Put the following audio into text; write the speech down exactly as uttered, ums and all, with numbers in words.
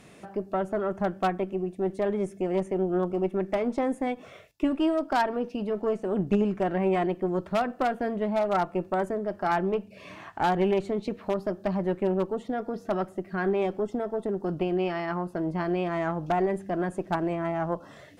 आपके पर्सन और third party के बीच में चल रही, जिसकी वजह से उन लोगों के बीच में टेंशन्स हैं, क्योंकि वो कार्मिक चीजों को इस वक्त डील कर रहे हैं। यानी कि वो थर्ड पर्सन जो है वो आपके पर्सन का कार्मिक रिलेशनशिप हो सकता है, जो कि उनको कुछ ना कुछ सबक सिखाने या कुछ ना कुछ उनको देने आया हो, समझाने आया हो, बैलेंस करना सिखाने आया हो,